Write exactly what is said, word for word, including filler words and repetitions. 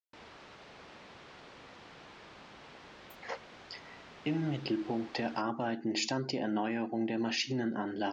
Im Mittelpunkt der Arbeiten stand die Erneuerung der Maschinenanlage.